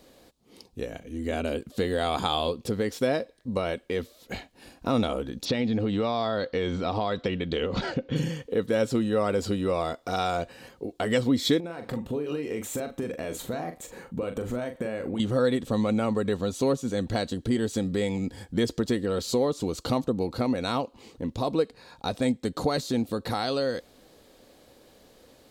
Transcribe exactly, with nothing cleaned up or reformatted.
Yeah, you got to figure out how to fix that. But if, I don't know, changing who you are is a hard thing to do. If that's who you are, that's who you are. Uh, I guess we should not completely accept it as fact, but the fact that we've heard it from a number of different sources, and Patrick Peterson being this particular source was comfortable coming out in public, I think the question for Kyler